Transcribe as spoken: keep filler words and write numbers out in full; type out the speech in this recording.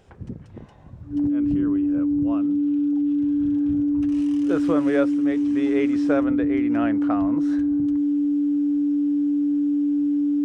And here we have one. This one we estimate to be eighty-seven to eighty-nine pounds.